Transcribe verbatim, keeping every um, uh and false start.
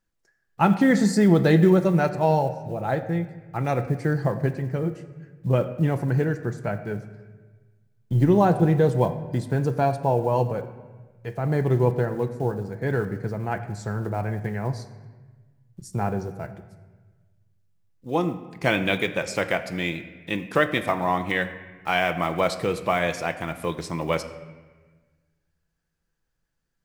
I'm curious to see what they do with them. That's all what I think. I'm not a pitcher or pitching coach, but you know, from a hitter's perspective, utilize what he does well. He spins a fastball well, but if I'm able to go up there and look for it as a hitter because I'm not concerned about anything else, it's not as effective. One kind of nugget that stuck out to me, and correct me if I'm wrong here, I have my West Coast bias. I kind of focus on the West